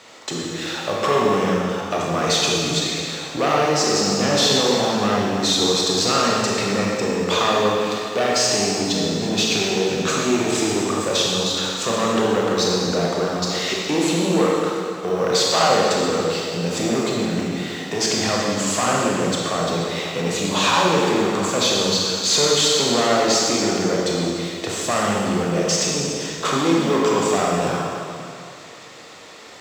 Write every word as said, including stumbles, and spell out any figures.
A program of Maestro Music. RISE is a national online resource designed to connect and empower backstage and administrative and creative field professionals from underrepresented backgrounds. If you work or aspire to work in the theater community, this can help you find your next project. And if you hire theater professionals, search the RISE Theater Directory to find your next team. Create your profile now.